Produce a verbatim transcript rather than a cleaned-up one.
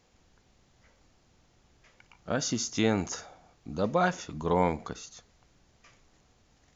ассистент добавь громкость